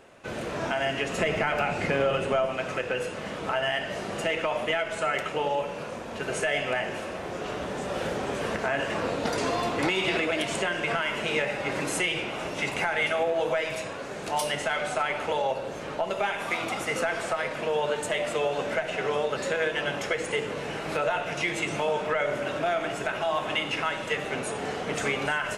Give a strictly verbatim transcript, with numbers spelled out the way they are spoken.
And then just take out that curl as well on the clippers, and then take off the outside claw to the same length. And immediately when you stand behind here, you can see she's carrying all the weight on this outside claw. On the back feet, it's this outside claw that takes all the pressure, all the turning and twisting, so that produces more growth. And at the moment, it's about half an inch height difference between that